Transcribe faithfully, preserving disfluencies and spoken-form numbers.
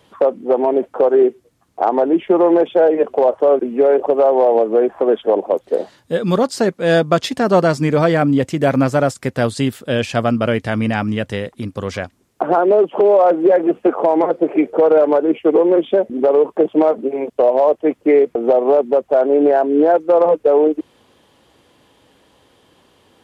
زمانی کاری عملی شروع میشه، یک قوت‌ها جای خود و وظایف خودش اشغال خواسته. مراد صاحب، با چی تعداد از نیروهای امنیتی در نظر است که توظیف شوند برای تامین امنیت این پروژه؟ هنوز خو از یک استقامتی که کار عملی شروع میشه، در اون قسمت ساحاتی که ضرورت به تامین امنیت دارد، در اون